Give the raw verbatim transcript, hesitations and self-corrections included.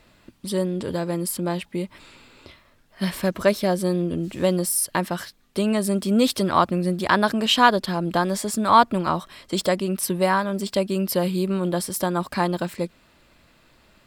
sind oder wenn es zum Beispiel Verbrecher sind und wenn es einfach Dinge sind, die nicht in Ordnung sind, die anderen geschadet haben, dann ist es in Ordnung auch, sich dagegen zu wehren und sich dagegen zu erheben und das ist dann auch keine Reflexion